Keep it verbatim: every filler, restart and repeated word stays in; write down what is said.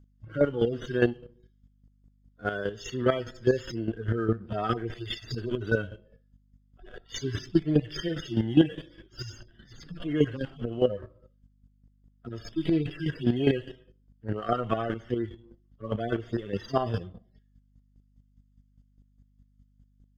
incredible incident. Uh, she writes this in her biography. She says it was a, she was speaking in church in Munich. Speaking years after the war. I was speaking in church in Munich in her autobiography, autobiography, and I saw him.